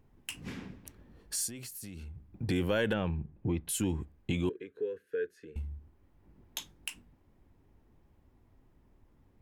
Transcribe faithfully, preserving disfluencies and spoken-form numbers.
sixty divide am with two, e go equal thirty.